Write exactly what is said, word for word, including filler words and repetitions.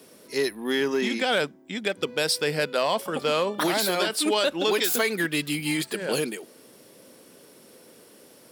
It really... You got a, you got the best they had to offer, though. Which, I know. So that's what... Look Which at, finger did you use to yeah. blend it?